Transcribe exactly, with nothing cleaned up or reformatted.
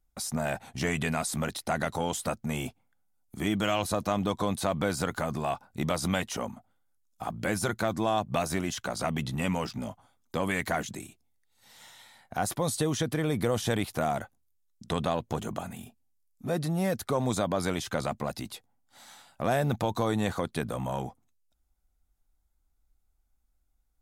Jasné, že ide na smrť tak ako ostatní. Vybral sa tam dokonca bez zrkadla, iba s mečom. A bez zrkadla baziliška zabiť nemožno, to vie každý. Aspoň ste ušetrili groše, Richtár, dodal poďobaný. Veď niet komu za baziliška zaplatiť. Len pokojne choďte domov.